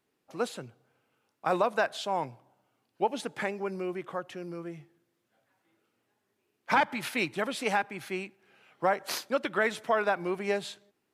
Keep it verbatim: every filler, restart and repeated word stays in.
Listen, I love that song. What was the Penguin movie, cartoon movie? Happy Feet. Do you ever see Happy Feet? Right? You know what the greatest part of that movie is?